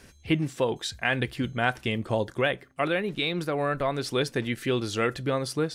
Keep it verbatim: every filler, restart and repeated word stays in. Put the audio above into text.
Hidden Folks, and a cute math game called Greg. Are there any games that weren't on this list that you feel deserve to be on this list?